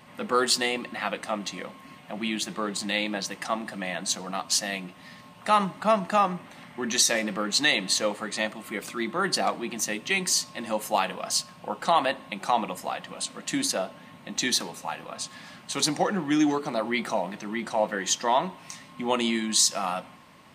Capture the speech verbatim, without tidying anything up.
the bird's name and have it come to you. And we use the bird's name as the come command, so we're not saying, come, come, come. We're just saying the bird's name. So, for example, if we have three birds out, we can say Jinx, and he'll fly to us. Or Comet, and Comet will fly to us. Or Tusa, and Tusa will fly to us. So it's important to really work on that recall and get the recall very strong. You want to use uh,